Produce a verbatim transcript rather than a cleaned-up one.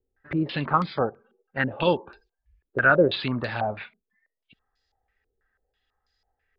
peace and comfort and hope that others seem to have.